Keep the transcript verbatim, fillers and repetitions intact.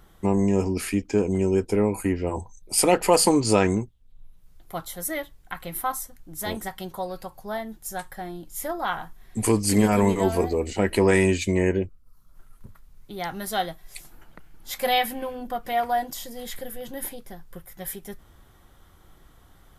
A minha lefita, a minha letra é horrível. Será que faço um desenho? Podes fazer. Há quem faça. Desenhos, há quem cola autocolantes, há quem. Sei lá. Vou desenhar um elevador, já que ele é engenheiro. Yeah, mas olha, escreve num papel antes de escreveres na fita, porque na fita